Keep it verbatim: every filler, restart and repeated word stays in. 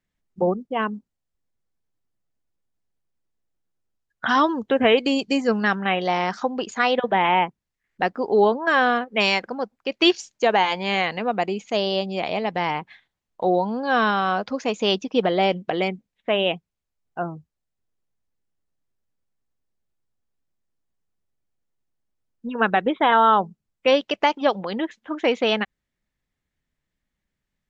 bốn trăm. Không, tôi thấy đi đi giường nằm này là không bị say đâu bà. Bà cứ uống ờ, nè, có một cái tips cho bà nha. Nếu mà bà đi xe như vậy á là bà uống ờ, thuốc say xe trước khi bà lên, bà lên xe. Ừ. Nhưng mà bà biết sao không? Cái cái tác dụng của nước thuốc say xe này